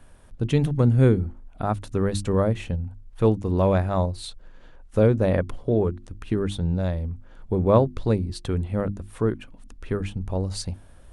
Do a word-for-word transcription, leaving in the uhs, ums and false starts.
The gentlemen who, after the Restoration, filled the lower house, though they abhorred the Puritan name, were well pleased to inherit the fruit of the Puritan policy.